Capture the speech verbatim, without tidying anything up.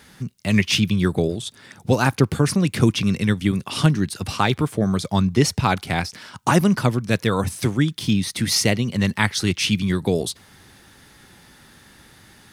and achieving your goals? Well, after personally coaching and interviewing hundreds of high performers on this podcast, I've uncovered that there are three keys to setting and then actually achieving your goals.